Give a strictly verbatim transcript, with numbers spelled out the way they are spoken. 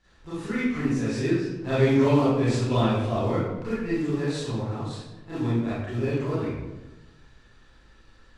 The three princesses, having drawn up their supply of flour, put it into their storehouse and went back to their dwelling.